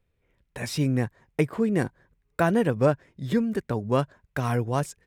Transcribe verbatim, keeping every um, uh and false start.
ꯇꯁꯦꯡꯅ ꯑꯩꯈꯣꯏꯅ ꯀꯥꯟꯅꯔꯕ ꯌꯨꯝꯗ ꯇꯧꯕ ꯀꯥꯔ ꯋꯥꯁ